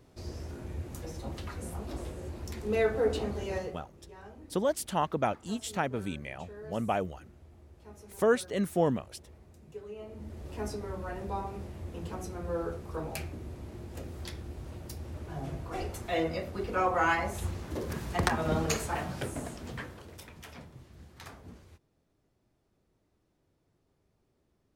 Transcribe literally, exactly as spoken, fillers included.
Mayor Pro Tem Leah Young. So let's talk about each type of email one by one. First and foremost, Gillian, Councilmember Renenbaum, and Councilmember Krimmel. Uh, great. And if we could all rise and have a moment of silence.